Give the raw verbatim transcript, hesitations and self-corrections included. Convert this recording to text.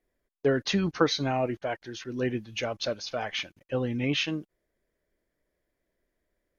There are two personality factors related to job satisfaction: alienation